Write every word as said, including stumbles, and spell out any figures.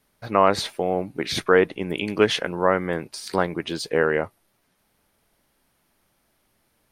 Latinized form which spread in the English and Romance languages area.